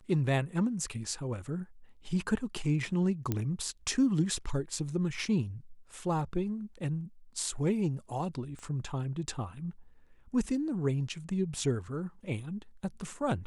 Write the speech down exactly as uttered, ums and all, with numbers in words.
In Van Emmon's case, however, he could occasionally glimpse two loose parts of the machine, flapping and swaying oddly from time to time, within the range of the observer and at the front.